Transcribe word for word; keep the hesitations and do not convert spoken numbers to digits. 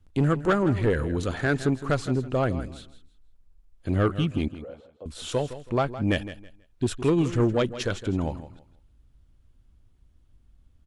In her brown hair was a handsome crescent of diamonds, and her evening dress of soft black net disclosed her white chest and arms.